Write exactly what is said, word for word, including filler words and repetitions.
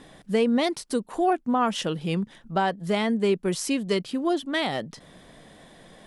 They meant to court-martial him, but then they perceived that he was mad.